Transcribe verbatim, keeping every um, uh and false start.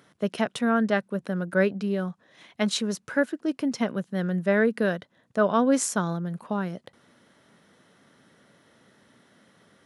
They kept her on deck with them a great deal, and she was perfectly content with them and very good, though always solemn and quiet.